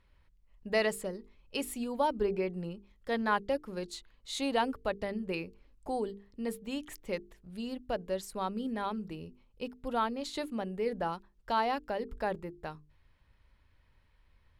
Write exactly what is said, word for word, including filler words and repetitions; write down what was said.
ਦਰਅਸਲ, ਇਸ ਯੁਵਾ ਬ੍ਰਿਗੇਡ ਨੇ ਕਰਨਾਟਕ ਵਿੱਚ ਸ਼੍ਰੀਰੰਗਪਟਨ ਦੇ ਕੋਲ ਨਜ਼ਦੀਕ ਸਥਿਤ ਵੀਰਭੱਦਰ ਸਵਾਮੀ ਨਾਮ ਦੇ ਇੱਕ ਪੁਰਾਣੇ ਸ਼ਿਵ ਮੰਦਰ ਦਾ ਕਾਇਆ ਕਲਪ ਕਰ ਦਿੱਤਾ।